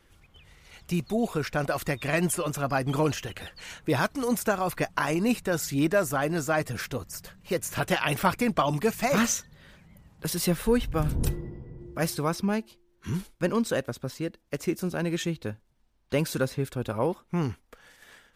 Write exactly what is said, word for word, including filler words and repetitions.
Die Buche stand auf der Grenze unserer beiden Grundstücke. Wir hatten uns darauf geeinigt, dass jeder seine Seite stutzt. Jetzt hat er einfach den Baum gefällt. Was? Das ist ja furchtbar. Weißt du was, Mike? Hm? Wenn uns so etwas passiert, erzählst du uns eine Geschichte. Denkst du, das hilft heute auch? Hm.